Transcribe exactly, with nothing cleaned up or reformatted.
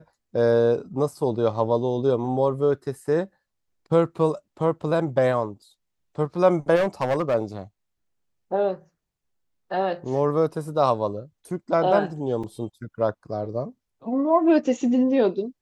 Ee, nasıl oluyor? Havalı oluyor mu? Mor ve Ötesi. Purple, Purple and Beyond. Purple and Beyond havalı bence. Evet. Evet. Mor ve Ötesi de havalı. Türklerden Evet. dinliyor musun? Türk rocklardan? Mor ve Ötesi dinliyordum.